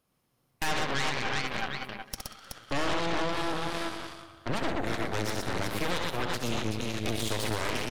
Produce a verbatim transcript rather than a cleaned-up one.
One of the ways is that I feel like fourteen is just right.